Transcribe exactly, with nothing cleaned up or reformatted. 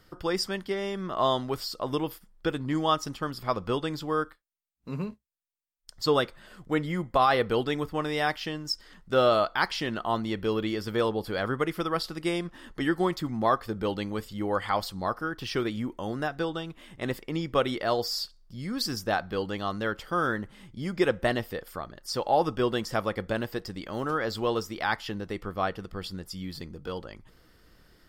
replacement game, um, with a little bit of nuance in terms of how the buildings work. Mm-hmm. So, like, when you buy a building with one of the actions, the action on the ability is available to everybody for the rest of the game, but you're going to mark the building with your house marker to show that you own that building, and if anybody else uses that building on their turn, you get a benefit from it. So all the buildings have, like, a benefit to the owner, as well as the action that they provide to the person that's using the building.